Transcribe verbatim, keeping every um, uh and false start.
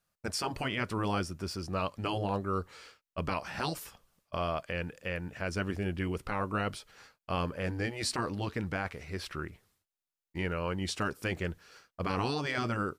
At some point, you have to realize that this is not no longer about health uh, and and has everything to do with power grabs. Um, and then you start looking back at history, you know, and you start thinking about all the other